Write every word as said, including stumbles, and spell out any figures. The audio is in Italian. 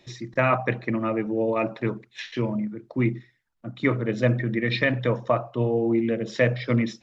necessità perché non avevo altre opzioni, per cui anch'io per esempio di recente ho fatto il receptionist